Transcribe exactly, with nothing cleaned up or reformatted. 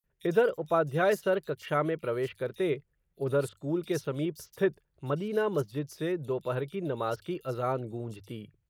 इधर उपाध्याय सर कक्षा में प्रवेश करते, उधर स्कूल के समीप स्थित, मदीना मस्जिद से, दोपहर की नमाज़ की अज़ान गूंजती